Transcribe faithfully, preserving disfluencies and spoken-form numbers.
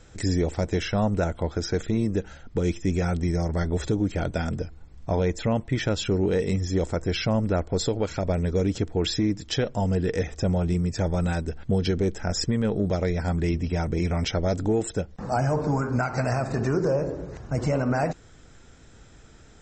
ضیافت شام در کاخ سفید با یکدیگر دیدار و گفتگو کردند. آقای ترامپ پیش از شروع این ضیافت شام در پاسخ به خبرنگاری که پرسید چه عامل احتمالی میتواند موجب تصمیم او برای حمله دیگر به ایران شود گفت: